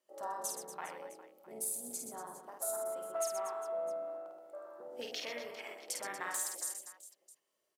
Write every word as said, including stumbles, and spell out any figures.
Dogs were quiet, and seemed to know that something was wrong. They carried him to our masters.